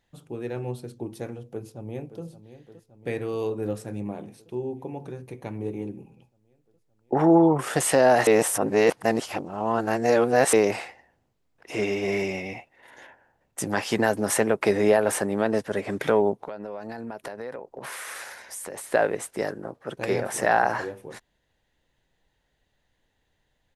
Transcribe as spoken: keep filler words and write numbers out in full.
pudiéramos escuchar los pensamientos, pero de los animales. ¿Tú cómo crees que cambiaría el mundo? Uf, o sea, es donde están y jamón, neudas, eh, eh, ¿te imaginas? No sé lo que dirían los animales, por ejemplo, cuando van al matadero, uf, está, está bestial, ¿no? Porque, Estaría o fuerte, sea, estaría fuerte.